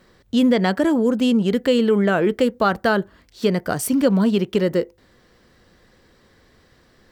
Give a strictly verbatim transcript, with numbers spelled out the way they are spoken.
இந்த நகர ஊர்தியின் இருக்கையிலுள்ள அழுக்கைப் பார்த்தால் எனக்கு அசிங்கமாயிருக்கிறது.